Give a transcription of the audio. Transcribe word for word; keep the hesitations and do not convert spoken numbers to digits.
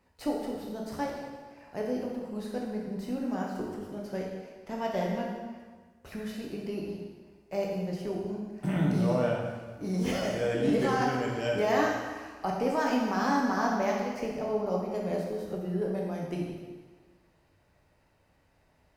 to tusind og tre, og jeg ved ikke, om du husker det, men den tyvende marts to tusind og tre, der var Danmark pludselig en del af invasionen Nå ja, i, ja, i Irak. Ja. ja, og det var en meget, meget mærkelig ting at vågne op i Damaskus og vide, at man var en del